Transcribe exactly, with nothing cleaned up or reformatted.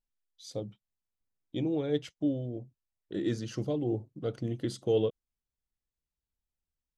sabe? E não é tipo, e- existe um valor na clínica escola.